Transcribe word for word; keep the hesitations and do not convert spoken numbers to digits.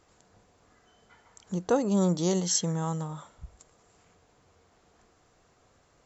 итоги недели семенова